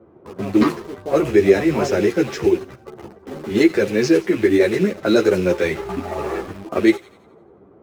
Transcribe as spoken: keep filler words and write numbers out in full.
दूध और बिरयानी मसाले का झोल, ये करने से आपकी बिरयानी में अलग रंगत आएगी। अब एक